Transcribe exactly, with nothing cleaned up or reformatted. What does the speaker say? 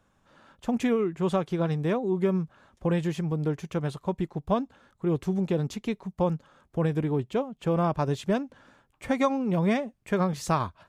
청취율 조사 기간인데요. 의견 보내주신 분들 추첨해서 커피 쿠폰, 그리고 두 분께는 치킨 쿠폰 보내드리고 있죠. 전화 받으시면 최경영의 최강시사